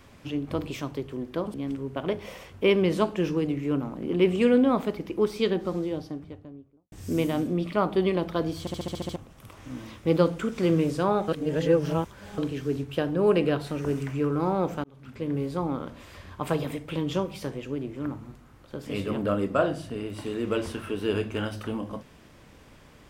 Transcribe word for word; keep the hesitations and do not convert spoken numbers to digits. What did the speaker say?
J'ai une tante qui chantait tout le temps, je viens de vous parler, et mes oncles jouaient du violon. Les violonneux, en fait, étaient aussi répandus à Saint-Pierre qu'à Miquelon. Mais la, Miquelon a tenu la tradition. Mais dans toutes les maisons, les gens qui jouaient du piano, les garçons jouaient du violon, enfin, dans toutes les maisons, euh, enfin, il y avait plein de gens qui savaient jouer du violon. Ça, et sûr. Donc, dans les bals, c'est, c'est, les bals se faisaient avec quel instrument?